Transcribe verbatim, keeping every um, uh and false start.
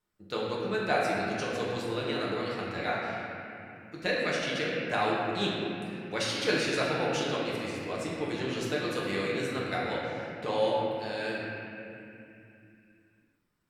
Tą dokumentację dotyczącą pozwolenia na broń Huntera ten właściciel dał im. Właściciel się zachował przytomnie w tej sytuacji i powiedział, że z tego co wie, o ile zna prawo, to e,